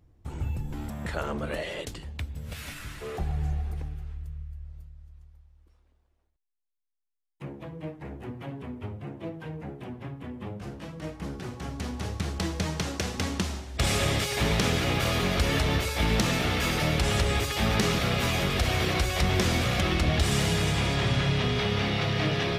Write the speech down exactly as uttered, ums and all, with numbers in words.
Comrade.